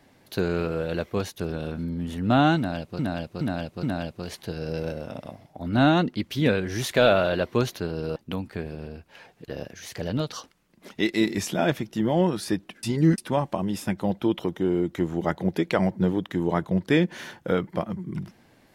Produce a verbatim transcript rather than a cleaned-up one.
à la poste musulmane, à la poste, à la poste, à la poste, à la poste euh, en Inde, et puis euh, jusqu'à la poste, euh, donc euh, jusqu'à la nôtre. Et, et, et cela, effectivement, c'est une histoire parmi cinquante autres que, que vous racontez, quarante-neuf autres que vous racontez. Euh, par,